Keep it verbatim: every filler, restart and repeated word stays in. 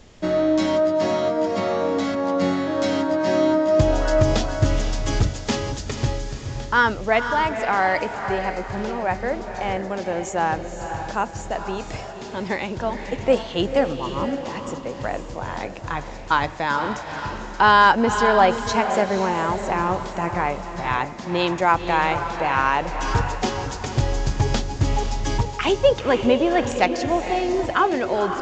Um, red flags are if they have a criminal record and one of those uh, cuffs that beep on their ankle. If they hate their mom, that's a big red flag, I've, I've found. Uh, Mister like checks everyone else out, that guy, bad. Name drop guy, bad. I think like maybe like sexual things. I'm an old